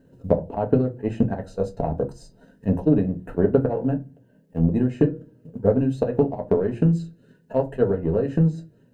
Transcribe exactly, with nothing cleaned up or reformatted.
about popular patient access topics, including career development and leadership, revenue cycle operations, healthcare regulations,